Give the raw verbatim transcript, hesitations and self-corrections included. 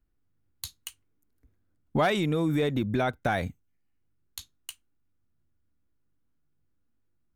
Why you no wear the black tie?